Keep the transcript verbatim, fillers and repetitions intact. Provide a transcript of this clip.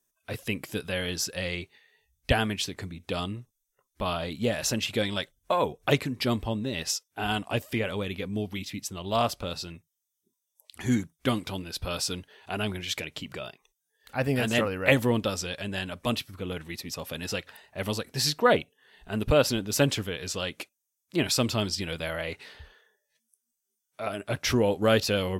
I think that there is a damage that can be done by, yeah, essentially going like, oh, I can jump on this, and I figured out a way to get more retweets than the last person who dunked on this person, and I'm just going to keep going. I think that's totally right. Everyone does it, and then a bunch of people get a load of retweets off it, and it's like, everyone's like, this is great. And the person at the center of it is like, you know, sometimes, you know, they're a a, a true alt-writer or